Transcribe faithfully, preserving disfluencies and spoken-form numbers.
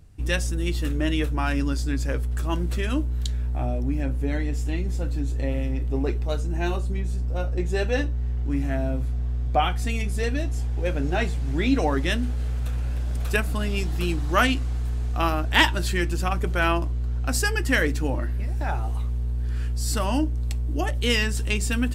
destination many of my listeners have come to. Uh, we have various things such as a the Lake Pleasant House music uh, exhibit. We have boxing exhibits. We have a nice reed organ. Definitely the right uh, atmosphere to talk about a cemetery tour. Yeah. So, what is a cemetery